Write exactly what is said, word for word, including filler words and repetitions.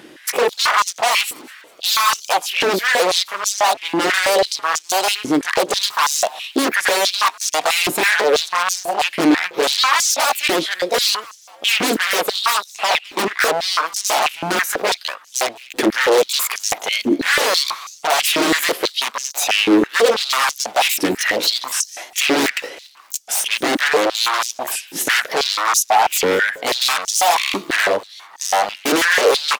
It's really really like marriage or dating and identify you create apps that are very responsible and that's actually the addition you have a lot and I'm stuff massive records and completely accepted but actually for people to really have the best intentions to speak for aspects or it's not so so you know